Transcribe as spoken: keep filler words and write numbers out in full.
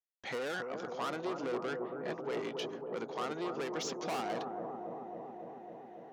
pair of the quantity of labor and wage, where the quantity of labor supplied